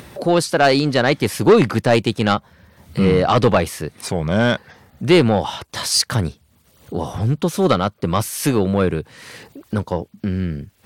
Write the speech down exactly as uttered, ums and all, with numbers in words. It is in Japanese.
こうしたらいいんじゃないってすごい具体的な、えーうん、アドバイス。そうね。でもう確かにうわ本当そうだなってまっすぐ思えるなんかうん